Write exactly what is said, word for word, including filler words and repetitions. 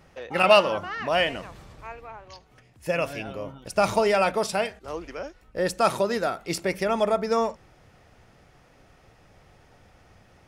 Eh, Grabado, bueno, bueno. Algo, algo. cero cinco. Está jodida la cosa, eh. La última, eh. Está jodida. Inspeccionamos rápido.